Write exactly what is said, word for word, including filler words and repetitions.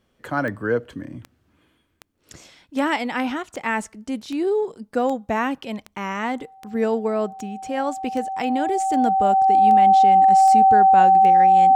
kind of gripped me. Yeah, and I have to ask, did you go back and add real world details? Because I noticed in the book that you mentioned a superbug variant